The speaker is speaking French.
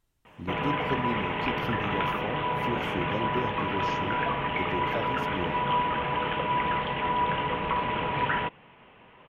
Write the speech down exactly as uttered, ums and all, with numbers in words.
Les deux premiers mots qu'écrivit l'enfant furent ceux d'Albert Durocher et de Clarisse Goa.